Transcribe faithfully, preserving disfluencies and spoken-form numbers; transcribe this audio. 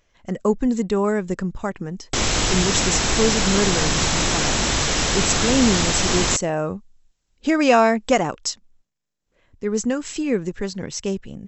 and opened the door of the compartment in which the supposed murderer was confined, exclaiming as he did so, "Here we are, get out!" There was no fear of the prisoner escaping,